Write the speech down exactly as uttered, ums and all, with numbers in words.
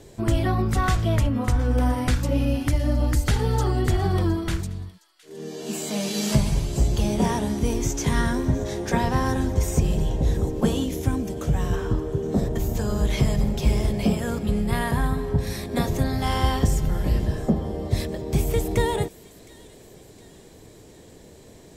We don't talk anymore like we used to do. He said, let's get out of this town, drive out of the city, away from the crowd. I thought heaven can help me now, nothing lasts forever, but this is good.